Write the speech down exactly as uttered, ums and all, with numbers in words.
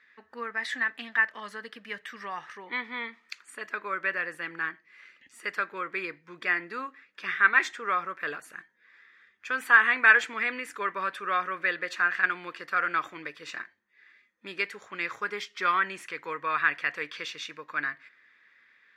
گربه‌شون هم اینقدر آزاده که بیاد تو راه رو. سه تا گربه داره ضمناً. سه تا گربه بوگندو که همش تو راه رو پلاسن. چون سرهنگ براش مهم نیست گربه ها تو راه رو ول بچرخن و موکتا رو ناخون بکشن. میگه تو خونه خودش جا نیست که گربه ها حرکتای کششی بکنن.